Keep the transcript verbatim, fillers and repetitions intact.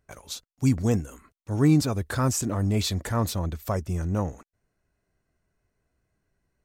battles, we win them. Marines are the constant our nation counts on to fight the unknown.